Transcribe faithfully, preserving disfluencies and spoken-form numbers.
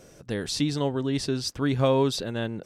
their seasonal releases, Three Hoes, and then